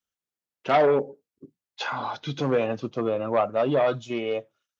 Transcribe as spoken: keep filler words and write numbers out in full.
Ciao. Ciao, tutto bene, tutto bene. Guarda, io oggi